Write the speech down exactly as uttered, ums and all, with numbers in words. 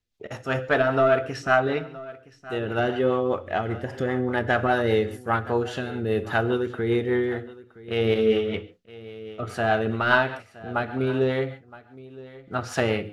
Estoy esperando a ver qué sale. De verdad, yo ahorita estoy en una etapa de Frank Ocean, de Tyler, the Creator, eh, o sea, de Mac, Mac Miller, no sé,